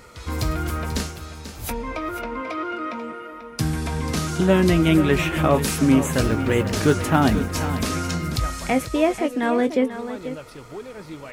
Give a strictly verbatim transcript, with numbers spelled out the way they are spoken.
Learning English helps me celebrate good times. S B S acknowledges